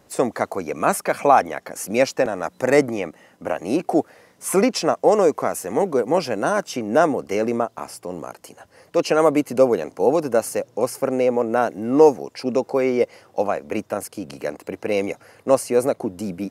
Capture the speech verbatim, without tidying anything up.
Kako je maska hladnjaka smještena na prednjem braniku, slična onoj koja se može naći na modelima Aston Martina. To će nama biti dovoljan povod da se osvrnemo na novo čudo koje je ovaj britanski gigant pripremio. Nosi oznaku D B